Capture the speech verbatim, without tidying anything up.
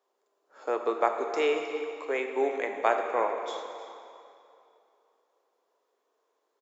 Herbal Bak Kut Teh, Kueh Bom and Butter Prawns.